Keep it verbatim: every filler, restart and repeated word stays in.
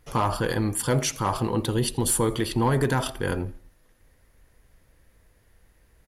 Sprache im Fremdsprachenunterricht muss folglich neu gedacht werden.